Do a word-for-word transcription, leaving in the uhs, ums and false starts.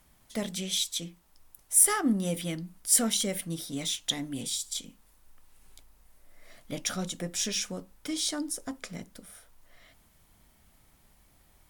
czterdzieści. Sam nie wiem, co się w nich jeszcze mieści. Lecz choćby przyszło tysiąc atletów,